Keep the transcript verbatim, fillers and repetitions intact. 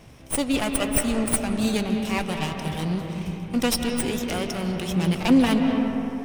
Sowie als Erziehungs-, Familien- und Paarberaterin unterstütze ich Eltern durch meine Online-